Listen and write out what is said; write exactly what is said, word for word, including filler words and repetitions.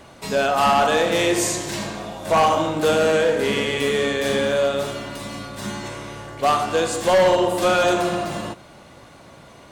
De aarde is van de Heer, wacht dus boven